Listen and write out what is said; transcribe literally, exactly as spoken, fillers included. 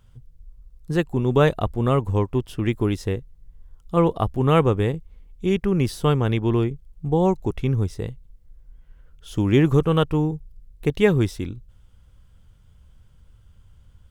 যে কোনোবাই আপোনাৰ ঘৰটোত চুৰি কৰিছে আৰু আপোনাৰ বাবে এইটো নিশ্চয় মানিবলৈ বৰ কঠিন হৈছে। চুৰিৰ ঘটনাটো কেতিয়া হৈছিল?